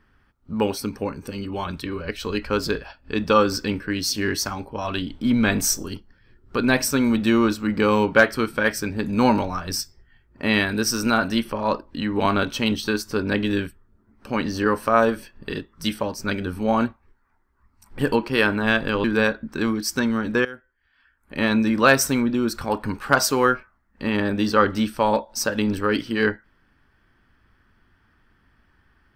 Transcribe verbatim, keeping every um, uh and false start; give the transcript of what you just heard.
most important thing you want to do, actually, because it, it does increase your sound quality immensely. But next thing we do is we go back to effects and hit normalize. And this is not default. You want to change this to negative zero point zero five. It defaults negative one. Hit OK on that. It'll do that, do its thing right there. And the last thing we do is called compressor. And these are default settings right here.